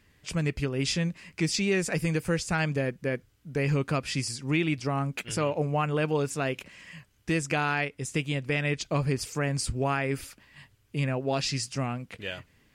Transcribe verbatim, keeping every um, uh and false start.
manipulation, because she is, I think the first time that, that they hook up, she's really drunk. Mm-hmm. So on one level, it's like this guy is taking advantage of his friend's wife, you know, while she's drunk. Yeah.